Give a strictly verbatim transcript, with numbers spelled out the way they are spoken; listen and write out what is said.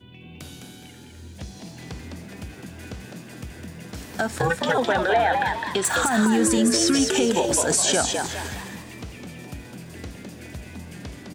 A four kilogram lamp is hung using three cables as shown.